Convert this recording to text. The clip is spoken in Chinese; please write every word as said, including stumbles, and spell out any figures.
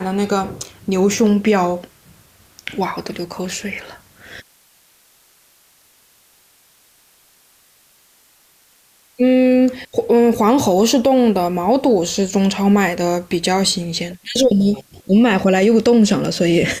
的那个牛胸膘，哇，我都流口水了。嗯嗯，黄喉是冻的，毛肚是中超买的，比较新鲜。但是我们我们买回来又冻上了，所以